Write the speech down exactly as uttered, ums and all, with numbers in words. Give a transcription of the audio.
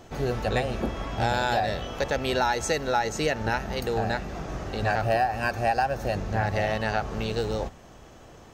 คือมันจะไม่อ่าก็จะมีลายเส้นลายเสี้ยนนะให้ดูนะนี่นะครับงาแท้งาแท้ร้อยเปอร์เซ็นต์งาแท้นะครับนี่คือ